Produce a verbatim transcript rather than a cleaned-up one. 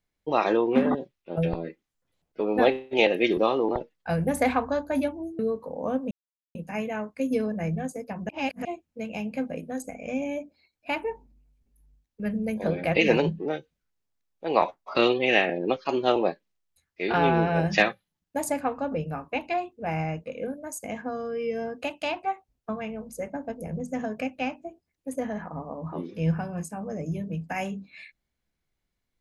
bài luôn á. Trời Ừ. trời, tôi Nó, mới nghe là cái vụ đó luôn á. ừ, nó sẽ không có có giống dưa của miền, miền Tây đâu. Cái dưa này nó sẽ trồng khác nên ăn cái vị nó sẽ khác á. Mình nên thử À, cảm ý là nó, nhận. nó nó ngọt hơn hay là nó thanh hơn, và kiểu như là Ờ, sao? nó sẽ không có bị ngọt gắt ấy, và kiểu nó sẽ hơi ờ, cát cát á. Ông ăn ông sẽ có cảm nhận nó sẽ hơi cát cát ấy, nó sẽ hơi hậu hậu Ừ. nhiều hơn là so với lại dưa miền Tây.